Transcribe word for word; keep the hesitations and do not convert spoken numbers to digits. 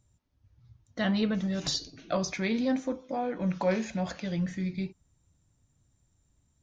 Daneben wird Australian Football und Golf noch geringfügig.